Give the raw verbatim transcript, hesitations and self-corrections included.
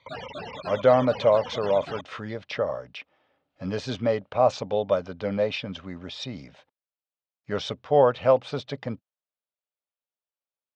Our Dharma talks are offered free of charge, and this is made possible by the donations we receive. Your support helps us to continue